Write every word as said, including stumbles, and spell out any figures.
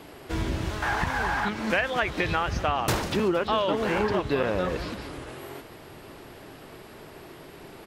That like did not stop. Dude, I just oh, don't okay. that.